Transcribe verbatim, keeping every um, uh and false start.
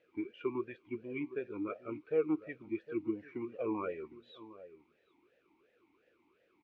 sono distribuite dalla Alternative Distribution Alliance.